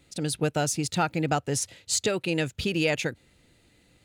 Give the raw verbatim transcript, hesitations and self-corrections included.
is with us. He's talking about this stoking of pediatric